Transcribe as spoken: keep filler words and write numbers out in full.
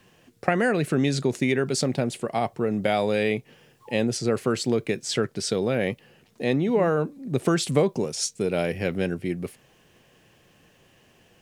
primarily for musical theater, but sometimes for opera and ballet. And this is our first look at Cirque du Soleil. And you are the first vocalist that I have interviewed before.